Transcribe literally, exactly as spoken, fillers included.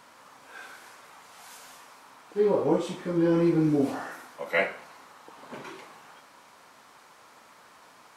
Tell you what, why don't you come down even more? Okay.